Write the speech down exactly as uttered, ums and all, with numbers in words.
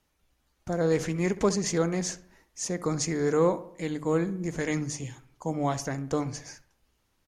Para definir posiciones se consideró el gol diferencia, como hasta entonces.